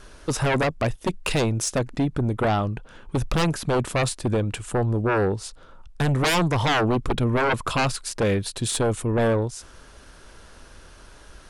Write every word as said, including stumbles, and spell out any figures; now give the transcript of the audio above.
was held up by thick canes stuck deep in the ground, with planks made fast to them to form the walls, and round the hall we put a row of cask staves to serve for rails.